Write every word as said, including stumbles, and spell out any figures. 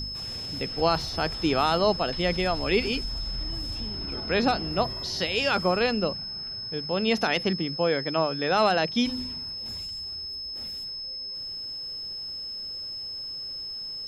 De Quas activado. Parecía que iba a morir y... sorpresa, no, se iba corriendo el Pony, esta vez el Pimpollo, que no le daba la kill.